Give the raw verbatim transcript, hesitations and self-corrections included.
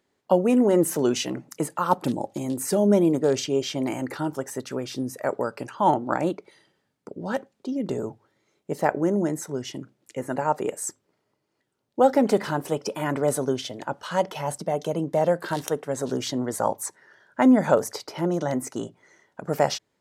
A win-win solution is optimal in so many negotiation and conflict situations at work and home, right? But what do you do if that win-win solution isn't obvious? Welcome to Conflict and Resolution, a podcast about getting better conflict resolution results. I'm your host, Tammy Lenski, a professional.